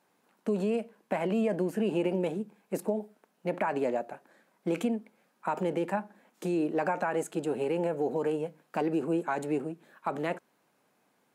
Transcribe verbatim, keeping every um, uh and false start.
तो ये पहली या दूसरी हियरिंग में ही इसको निपटा दिया जाता। लेकिन आपने देखा कि लगातार इसकी जो हियरिंग है वो हो रही है, कल भी हुई, आज भी हुई। अब नेक्स्ट